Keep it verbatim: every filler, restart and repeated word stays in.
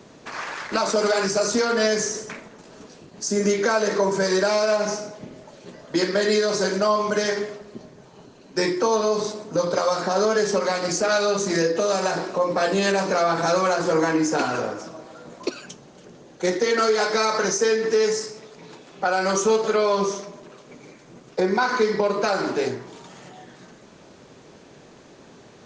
Las organizaciones sindicales confederadas, bienvenidos en nombre de todos los trabajadores organizados y de todas las compañeras trabajadoras organizadas. Que estén hoy acá presentes para nosotros es más que importante.